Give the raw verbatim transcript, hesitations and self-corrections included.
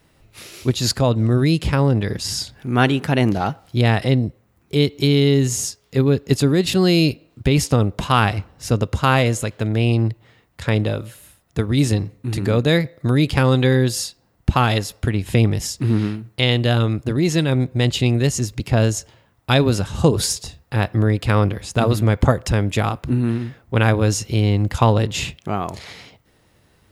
which is called Marie Calendars. Marie Calendar? Yeah, and it is it was it's originally based on pie. So the pie is like the main kind of the reason mm-hmm. to go there. Marie Callendar's pie is pretty famous. Mm-hmm. And um, the reason I'm mentioning this is because I was a host at Marie Callendar's. That mm-hmm. was my part-time job mm-hmm. when I was in college. Wow.